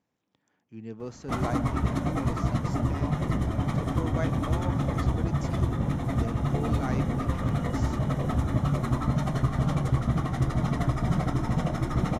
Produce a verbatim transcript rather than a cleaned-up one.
Universal lighting policies tend to provide more flexibility than whole-life insurance.